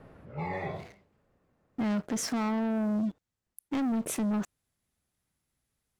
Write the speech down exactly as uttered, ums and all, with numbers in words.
É, o pessoal é muito sem noção.